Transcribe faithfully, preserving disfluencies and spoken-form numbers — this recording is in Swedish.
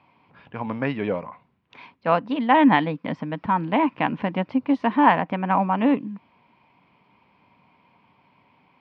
Det har med mig att göra. Jag gillar den här liknelsen med tandläkaren. För att jag tycker så här att jag menar om man nu